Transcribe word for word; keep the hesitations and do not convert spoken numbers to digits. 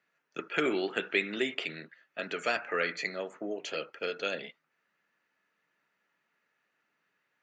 The pool had been leaking and evaporating of water per day.